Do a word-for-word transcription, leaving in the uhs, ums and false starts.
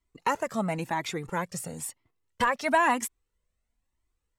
ethical manufacturing practices. Pack your bags.